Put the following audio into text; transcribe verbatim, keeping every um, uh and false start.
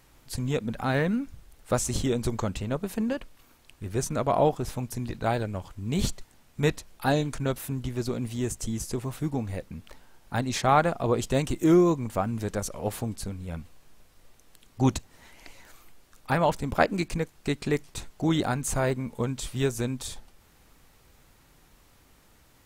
funktioniert mit allem, was sich hier in so einem Container befindet. Wir wissen aber auch, es funktioniert leider noch nicht mit allen Knöpfen, die wir so in V S Ts zur Verfügung hätten. Eigentlich schade, aber ich denke, irgendwann wird das auch funktionieren. Gut. Einmal auf den Breiten geklickt, G U I anzeigen und wir sind